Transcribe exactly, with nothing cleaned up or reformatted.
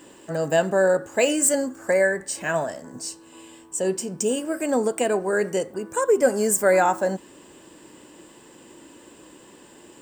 November Praise and Prayer Challenge. So today we're going to look at a word that we probably don't use very often.